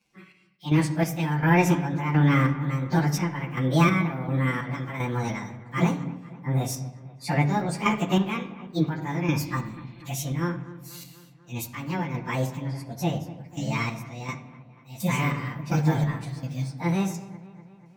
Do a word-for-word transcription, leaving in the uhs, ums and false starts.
que no os cueste horrores encontrar una, una antorcha para cambiar o una lámpara de modelado, ¿vale? Entonces, sobre todo buscar que tengan importador en España, que si no, en España o en el país que nos escuchéis, porque ya esto ya está sí, sí, por todos lados. Entonces,